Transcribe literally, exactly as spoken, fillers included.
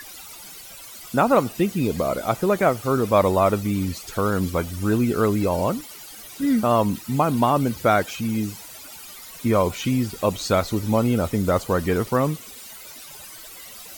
Now that I'm thinking about it, I feel like I've heard about a lot of these terms like really early on. Mm. Um, my mom, in fact, she's, you know, she's obsessed with money, and I think that's where I get it from.